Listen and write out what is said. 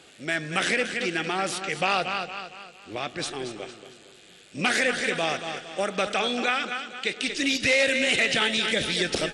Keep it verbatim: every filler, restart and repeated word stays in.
मैं मगरिब की नमाज के बाद वापस आऊंगा, मगरिब के बाद, और बताऊंगा कि कितनी देर में है जानी कैफियत।